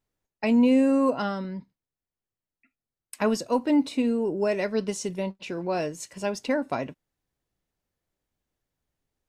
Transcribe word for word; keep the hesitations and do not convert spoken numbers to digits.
I knew um, I was open to whatever this adventure was because I was terrified.